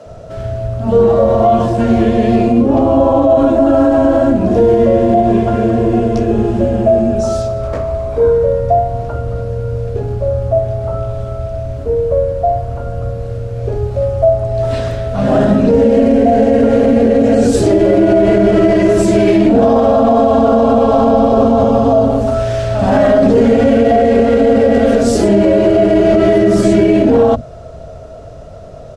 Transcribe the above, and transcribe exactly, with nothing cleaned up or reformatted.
Nothing more than this. And this is enough. And this is enough.